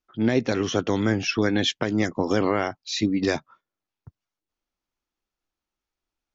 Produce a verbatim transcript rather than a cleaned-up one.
Nahita luzatu omen zuen Espainiako Gerra Zibila.